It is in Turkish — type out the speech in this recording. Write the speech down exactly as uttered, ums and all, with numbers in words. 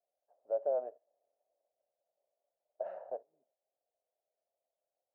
Zaten hani